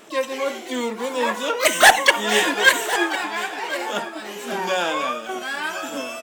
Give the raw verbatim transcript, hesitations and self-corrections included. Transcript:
کردیم ما دوربین اینجا نه نه